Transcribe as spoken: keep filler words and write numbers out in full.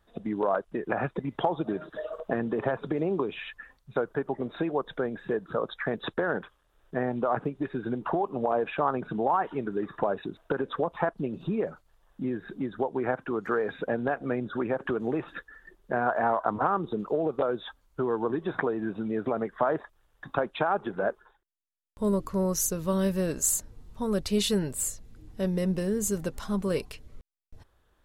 to be right. It has to be positive, and it has to be in English so people can see what's being said, so it's transparent. And I think this is an important way of shining some light into these places. But it's what's happening here is is what we have to address, and that means we have to enlist uh, our imams and all of those who are religious leaders in the Islamic faith to take charge of that. Holocaust survivors, politicians, and members of the public